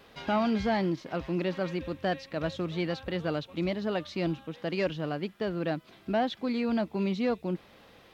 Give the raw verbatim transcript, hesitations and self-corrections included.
Fa onze anys, el Congrés dels Diputats, que va sorgir després de les primeres eleccions posteriors a la dictadura, va escollir una comissió